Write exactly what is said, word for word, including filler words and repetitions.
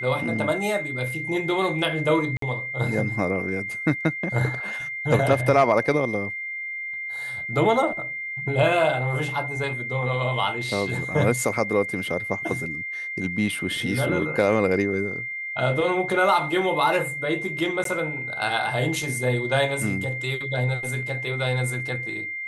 لو احنا مم. تمانية بيبقى في اتنين دومينو، بنعمل دوري الدومينو. يا نهار ابيض. طب بتعرف تلعب على كده ولا؟ دومينو. لا انا مفيش حد زي في الدومينو بقى، معلش. بتهزر، انا لسه لحد دلوقتي مش عارف احفظ ال... البيش لا والشيش لا لا، والكلام الغريب ده. انا دومينو ممكن العب جيم وابقى عارف بقيه الجيم مثلا آه، هيمشي ازاي، وده هينزل امم. كارت ايه، وده هينزل كارت ايه، وده هينزل كارت ايه.